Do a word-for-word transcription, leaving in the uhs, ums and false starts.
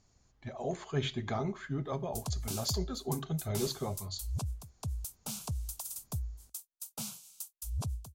Der aufrechte Gang führt aber auch zur Belastung des unteren Teils des Körpers.